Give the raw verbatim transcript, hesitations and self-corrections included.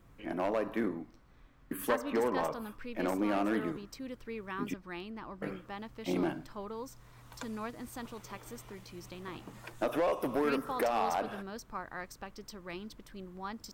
and all I do reflect your love on the previous and only honor you. There will be two to three rounds of rain that will bring beneficial Amen. Totals to North and Central Texas through Tuesday night. Now, throughout the Word of God, for the most part, are expected to range between one to